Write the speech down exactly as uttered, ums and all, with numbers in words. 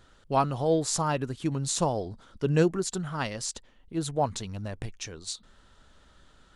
One whole side of the human soul, the noblest and highest, is wanting in their pictures.